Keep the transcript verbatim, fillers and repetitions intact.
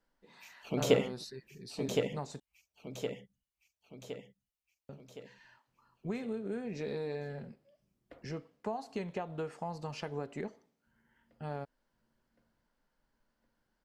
OK. Heu, c'est c'est OK. non, c'est OK. OK. OK. Oui, oui, oui, j'ai je pense qu'il y a une carte de France dans chaque voiture.